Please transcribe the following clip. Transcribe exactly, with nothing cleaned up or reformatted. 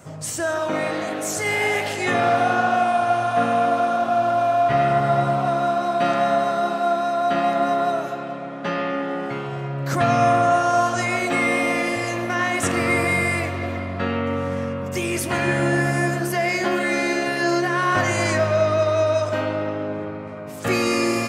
So insecure. Crawling in my skin. These wounds, they will not heal. Feel